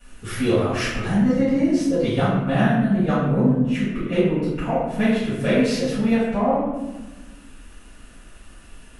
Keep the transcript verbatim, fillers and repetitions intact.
You feel how splendid it is that a young man and a young woman should be able to talk face to face as we have talked.